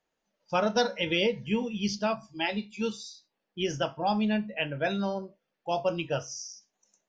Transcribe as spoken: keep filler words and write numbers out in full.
Further away, due east of Mallechius, is the prominent and well-known Copernicus.